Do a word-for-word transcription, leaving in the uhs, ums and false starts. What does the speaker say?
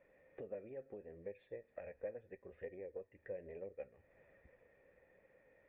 Todavía pueden verse arcadas de crucería gótica en el órgano.